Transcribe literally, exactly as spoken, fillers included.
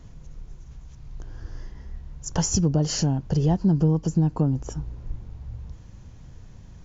спасибо большое приятно было познакомиться